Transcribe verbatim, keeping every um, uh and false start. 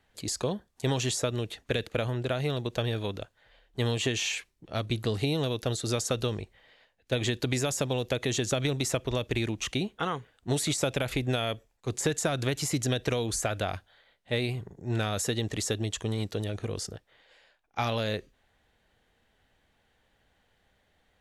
Tisko, nemôžeš sadnúť pred prahom dráhy, lebo tam je voda. Nemôžeš byť dlhý, lebo tam sú zasa domy. Takže to by zasa bolo také, že zabil by sa podľa príručky. Áno. Musíš sa trafiť na cca dvetisíc metrov sa dá. Hej, na sedem tri sedem nie je to nejak hrozné. Ale